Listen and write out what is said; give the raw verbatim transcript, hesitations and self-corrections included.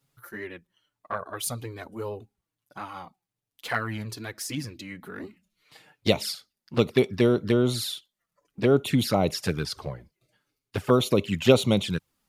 created are, are something that will uh, carry into next season. Do you agree? Yes. Look, there, there there's there are two sides to this coin. The first, like you just mentioned,